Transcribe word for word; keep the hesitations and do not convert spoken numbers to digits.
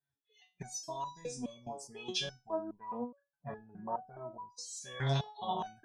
His father's name was Major Buendo, and his mother was Sarah Ann